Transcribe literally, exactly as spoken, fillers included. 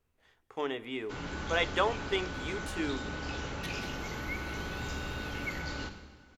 point of view. But I don't think YouTube